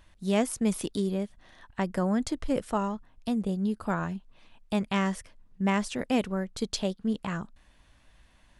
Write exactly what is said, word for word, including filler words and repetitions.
Yes, Missy Edith, I go into pitfall, and then you cry, and ask Master Edward to take me out.